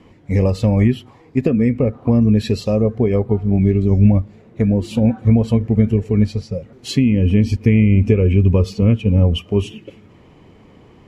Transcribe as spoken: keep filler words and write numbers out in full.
em relação a isso, e também para, quando necessário, apoiar o Corpo de Bombeiros em alguma remoção, remoção que porventura for necessária. Sim, a gente tem interagido bastante, né? Os postos